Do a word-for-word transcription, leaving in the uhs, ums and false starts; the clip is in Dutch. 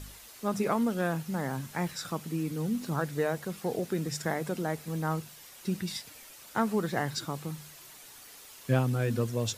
Want die andere nou ja, eigenschappen die je noemt, hard werken, voorop in de strijd, dat lijken me nou typisch aanvoerderseigenschappen. Ja, nee, dat was